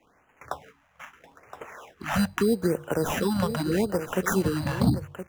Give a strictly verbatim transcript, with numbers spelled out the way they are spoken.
В ютубе Расул Магомедов Кадирова.